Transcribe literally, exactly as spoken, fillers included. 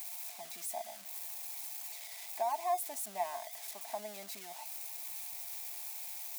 twenty-seven. God has this knack for coming into your